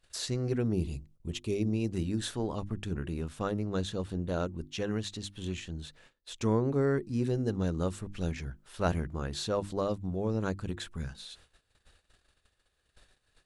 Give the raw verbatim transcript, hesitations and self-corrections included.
singular meeting, which gave me the useful opportunity of finding myself endowed with generous dispositions, stronger even than my love for pleasure, flattered my self-love more than I could express.